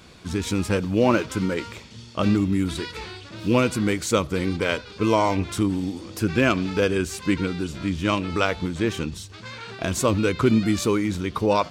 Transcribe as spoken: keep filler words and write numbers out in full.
Musicians had wanted to make a new music, wanted to make something that belonged to to them, that is, speaking of this, these young black musicians, and something that couldn't be so easily co-opted